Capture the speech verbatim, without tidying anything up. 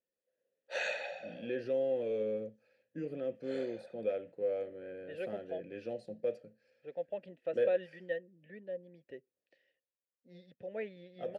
Les gens, heu, hurlent un peu au scandale, quoi, mais Et je enfin, les comprends. les gens sont pas très Je comprends qu'ils ne fassent pas mais l'una l'unanimité. Ils pour moi, ils ils manquent